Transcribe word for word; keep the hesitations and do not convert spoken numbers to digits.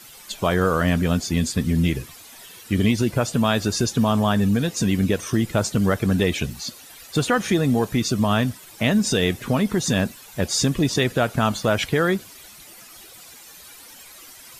fire or ambulance the instant you need it. You can easily customize the system online in minutes and even get free custom recommendations. So start feeling more peace of mind and save twenty percent at simplysafe dot com slash carry.